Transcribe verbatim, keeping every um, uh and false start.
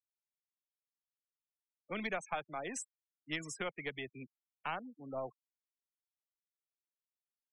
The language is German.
Und wie das halt mal ist, Jesus hört die Gebete an und auch